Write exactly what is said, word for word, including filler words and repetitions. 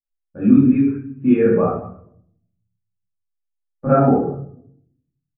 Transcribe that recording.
Людвиг Фейербах. Пролог.